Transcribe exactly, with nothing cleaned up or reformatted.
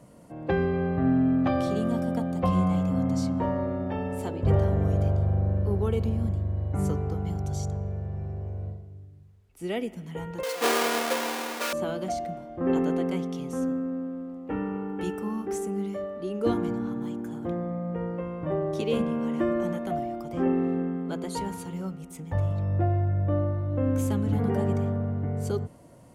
霧がかかった境内で私は寂れた思い出に溺れるようにそっと目を閉じた。ずらりと並んだ騒がしくも暖かい喧騒、鼻孔をくすぐるりんご飴の甘い香り、きれいに笑うあなたの横で私はそれを見つめている。草むらの陰でそっと